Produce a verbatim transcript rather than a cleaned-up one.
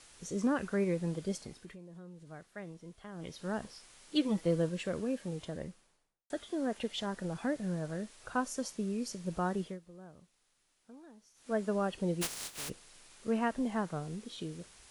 This is not greater than the distance between the homes of our friends in town is for us, even if they live a short way from each other. Such an electric shock in the heart, however, costs us the use of the body here below, unless, like the watchman of East Street, we happen to have on the shoe